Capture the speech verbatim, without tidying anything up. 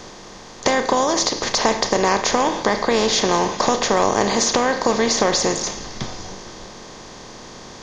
Their goal is to protect the natural, recreational, cultural, and historical resources.